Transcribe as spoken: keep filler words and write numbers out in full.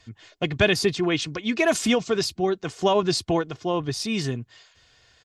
like a better situation. But you get a feel for the sport, the flow of the sport, the flow of a season.